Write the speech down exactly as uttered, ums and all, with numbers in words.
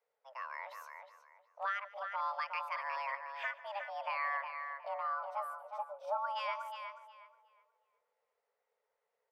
goers. A lot of people, like I said earlier, happy to be there, you know, just, just joyous.